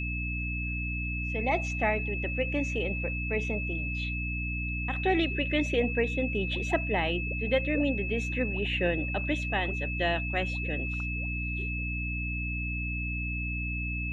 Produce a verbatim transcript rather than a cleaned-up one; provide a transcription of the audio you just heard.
So let's start with the frequency and per percentage. Actually, frequency and percentage is applied to determine the distribution of response of the questions.